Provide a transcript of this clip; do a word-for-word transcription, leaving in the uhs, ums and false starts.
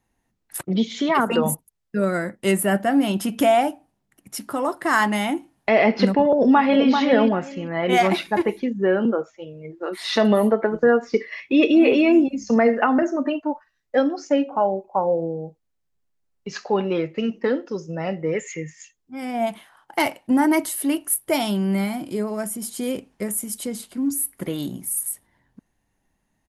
Viciado. Defensor, exatamente. E quer te colocar, né? É, é No, tipo uma como uma religião, assim, religião. né? Eles vão te É. catequizando, assim, eles vão te chamando até você assistir. E, e, e é isso, mas ao mesmo tempo, eu não sei qual, qual escolher. Tem tantos, né, desses. É, é, na Netflix tem, né? Eu assisti, eu assisti acho que uns três.